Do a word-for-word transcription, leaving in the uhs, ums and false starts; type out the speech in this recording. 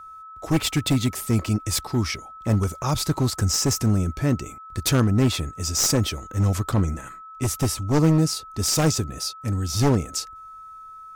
Quick strategic thinking is crucial, and with obstacles consistently impending, determination is essential in overcoming them. It's this willingness, decisiveness, and resilience